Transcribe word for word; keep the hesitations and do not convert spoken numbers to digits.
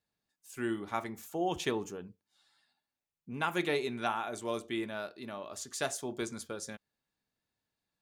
through having four children, navigating that as well as being a, you know, a successful business person.